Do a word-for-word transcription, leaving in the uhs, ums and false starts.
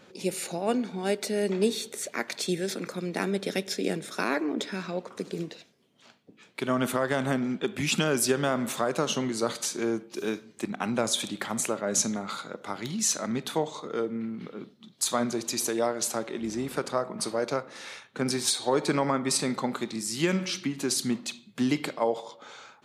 hier vorn heute nichts Aktives und kommen damit direkt zu Ihren Fragen. Und Herr Haug beginnt. Genau, eine Frage an Herrn Büchner. Sie haben ja am Freitag schon gesagt, äh, den Anlass für die Kanzlerreise nach Paris am Mittwoch, ähm, zweiundsechzigster Jahrestag Élysée-Vertrag und so weiter. Können Sie es heute noch mal ein bisschen konkretisieren? Spielt es mit Blick auch